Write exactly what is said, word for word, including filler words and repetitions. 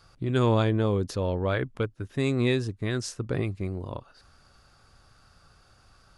You know, I know it's all right, but the thing is against the banking laws.